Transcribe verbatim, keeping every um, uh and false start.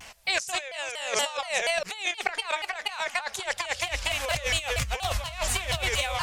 Isso aí, vem pra cá, vem pra cá, aqui, aqui, aqui, aqui, aqui,